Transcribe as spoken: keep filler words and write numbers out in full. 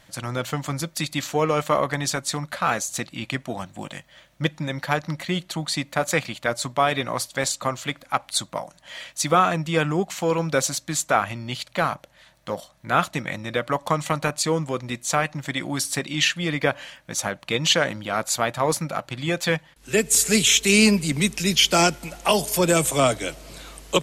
neunzehnhundertfünfundsiebzig die Vorläuferorganisation K S Z E geboren wurde. Mitten im Kalten Krieg trug sie tatsächlich dazu bei, den Ost-West-Konflikt abzubauen. Sie war ein Dialogforum, das es bis dahin nicht gab. Doch nach dem Ende der Blockkonfrontation wurden die Zeiten für die O S Z E schwieriger, weshalb Genscher im Jahr zweitausend appellierte: Letztlich stehen die Mitgliedstaaten auch vor der Frage, ob